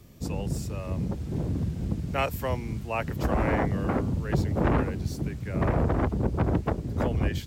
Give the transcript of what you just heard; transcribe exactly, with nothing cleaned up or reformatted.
Results, um, not from lack of trying or racing hard. I just think uh, the culmination